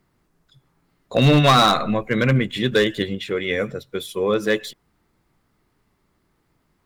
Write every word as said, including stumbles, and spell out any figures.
Como uma, uma primeira medida aí que a gente orienta as pessoas é que